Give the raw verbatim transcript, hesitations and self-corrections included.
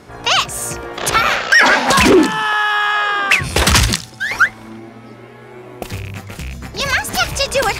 This! You must have to do it